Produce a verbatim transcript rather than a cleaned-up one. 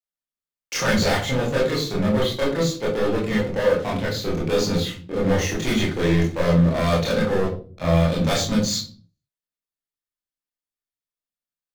transactional focused and numbers focused, but they're looking at the broader context of the business more strategically from uh, technical uh, investments